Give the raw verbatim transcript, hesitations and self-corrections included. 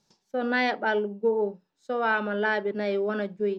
so naya ɓal go'o sowama laabi nayi wona joyi.